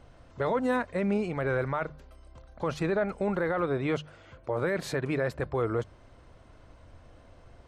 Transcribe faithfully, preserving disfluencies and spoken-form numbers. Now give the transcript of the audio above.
Begoña, Emi y María del Mar consideran un regalo de Dios poder servir a este pueblo.